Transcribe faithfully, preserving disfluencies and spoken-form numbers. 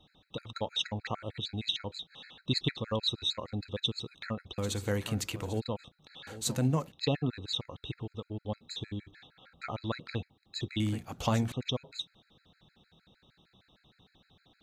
that have got strong track records in these jobs. These people are also the sort of individuals that the current employers are very keen to keep a hold of. So they're not generally the sort of people that will want to, are likely to be applying for jobs.